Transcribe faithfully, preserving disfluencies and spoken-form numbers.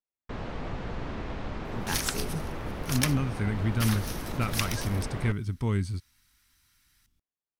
Vaccine. And one other thing that can be done with that vaccine is to give it to boys as